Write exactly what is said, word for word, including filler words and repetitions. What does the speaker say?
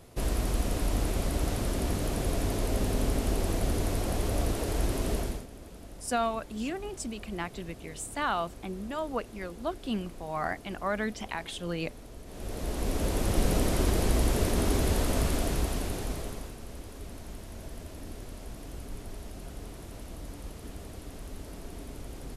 So you need to be connected with yourself and know what you're looking for in order to actually.